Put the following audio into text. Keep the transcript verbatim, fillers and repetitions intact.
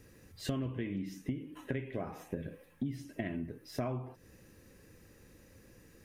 Sono previsti tre cluster: East End, South